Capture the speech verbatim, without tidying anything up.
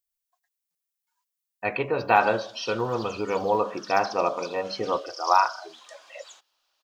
Aquestes dades són una mesura molt eficaç de la presència del català a Internet.